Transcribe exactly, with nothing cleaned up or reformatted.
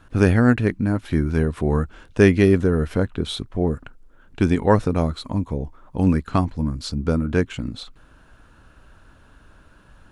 To the heretic nephew, therefore, they gave their effective support. To the Orthodox uncle, only compliments and benedictions.